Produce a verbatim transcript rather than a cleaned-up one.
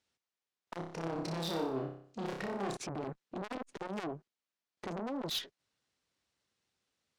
Это движение или конец тебе, я отстаю. Ты знаешь?